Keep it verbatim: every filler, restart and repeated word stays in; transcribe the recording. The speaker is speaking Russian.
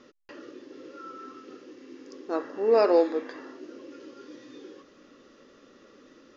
акула робот